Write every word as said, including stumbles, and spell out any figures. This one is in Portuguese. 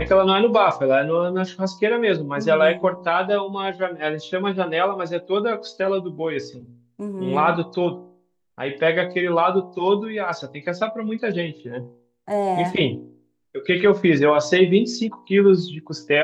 É que ela não é no bafo, ela é no, na churrasqueira mesmo, mas ela é Uhum. cortada uma janela, ela chama janela, mas é toda a costela do boi, assim, um Uhum. lado todo. Aí pega aquele lado todo e assa. Tem que assar para muita gente, né? É. Enfim, o que que eu fiz? Eu assei vinte e cinco quilos de costela.